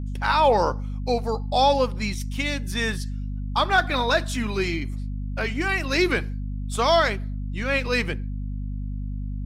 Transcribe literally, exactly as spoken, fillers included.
power over all of these kids is, I'm not going to let you leave. Uh, you ain't leaving. Sorry, you ain't leaving.